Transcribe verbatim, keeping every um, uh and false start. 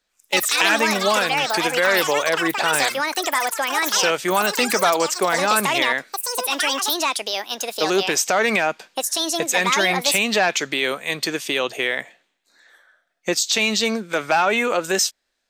It's, it's adding, adding one, one to the variable, to the variable every time. So if you want to think about what's going on here, so if you want to think about what's going on here, it's entering change attribute into the field. The loop here. is starting up. It's changing. It's the entering of this change attribute into the field here. It's changing the value of this